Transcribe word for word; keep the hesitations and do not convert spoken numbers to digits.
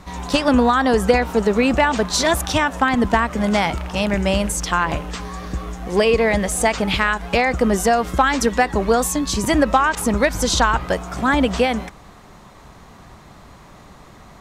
Caitlin Milano is there for the rebound, but just can't find the back of the net. Game remains tied. Later in the second half, Erica Mazzot finds Rebecca Wilson. She's in the box and rips the shot, but Klein again